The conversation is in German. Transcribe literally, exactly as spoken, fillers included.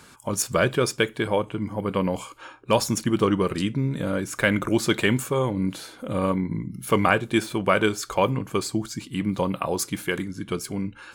Als weitere Aspekte habe ich da noch, lasst uns lieber darüber reden. Er ist kein großer Kämpfer und ähm, vermeidet es, soweit er es kann und versucht sich eben dann aus gefährlichen Situationen